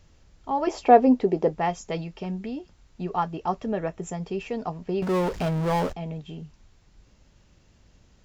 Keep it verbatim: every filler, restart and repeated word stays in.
Always striving to be the best that you can be, you are the ultimate representation of vigor and raw energy.